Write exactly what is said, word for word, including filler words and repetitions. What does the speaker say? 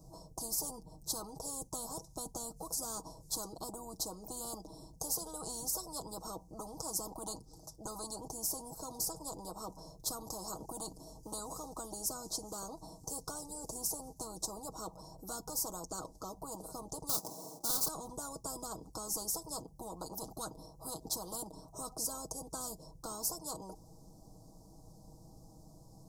thí sinh chấm thi thpt quốc gia chấm edu chấm vn. Thí sinh lưu ý xác nhận nhập học đúng thời gian quy định. Đối với những thí sinh không xác nhận nhập học trong thời hạn quy định, nếu không có lý do chính đáng thì coi như thí sinh từ chối nhập học và cơ sở đào tạo có quyền không tiếp nhận. Nếu do ốm đau tai nạn có giấy xác nhận của bệnh viện quận, huyện trở lên hoặc do thiên tai có xác nhận